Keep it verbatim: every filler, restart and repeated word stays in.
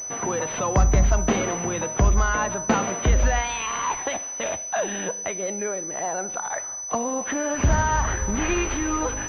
Quitter, so I guess I'm getting with it. Close my eyes, about to kiss it. I can't do it, man. I'm sorry. Oh, 'cause I need you.